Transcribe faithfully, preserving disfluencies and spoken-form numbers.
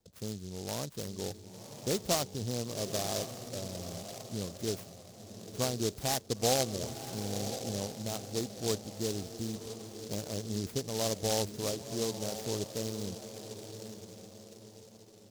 changing the launch angle. They talked to him about, uh, you know, just trying to attack the ball more and, you know, not wait for it to get his beat. And, and he was hitting a lot of balls to right field and that sort of thing. And